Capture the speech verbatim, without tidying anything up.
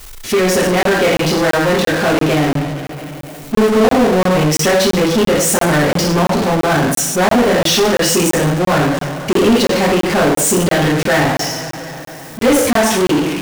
Fears of never getting to wear a winter coat again. With global warming stretching the heat of summer into multiple months, rather than a shorter season of warmth, the age of heavy coats seemed under threat. This past week,